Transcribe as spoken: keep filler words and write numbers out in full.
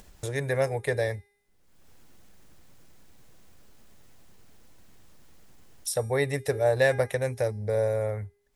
تشغيل دماغ وكده يعني. سبوي دي بتبقى لعبة كده انت